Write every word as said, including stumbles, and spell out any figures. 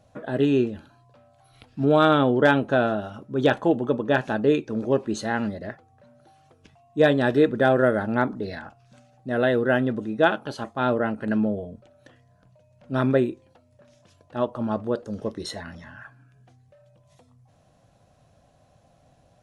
Ari mua orang ke berjaku begah-begah tadi tunggul pisangnya dah. Ya nyagi berdaura rangap dia. Nilai orangnya begiga kesapa orang kenemu. Ngambil tahu kemabuat tunggul pisangnya.